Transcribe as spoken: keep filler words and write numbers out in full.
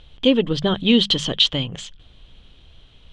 David was not used to such things.